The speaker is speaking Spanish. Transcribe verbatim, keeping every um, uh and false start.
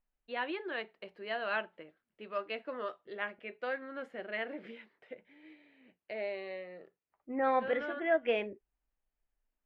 Y habiendo est- estudiado arte, tipo que es como la que todo el mundo se re arrepiente. Eh, No, yo pero yo no, creo que